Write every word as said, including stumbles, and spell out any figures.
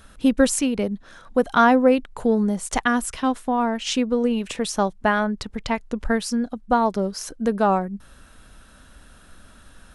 He proceeded, with irate coolness, to ask how far she believed herself bound to protect the person of Baldos, the guard.